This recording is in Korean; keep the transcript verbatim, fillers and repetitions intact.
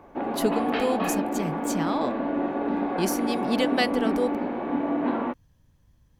조금도 무섭지 않죠? 예수님 이름만 들어도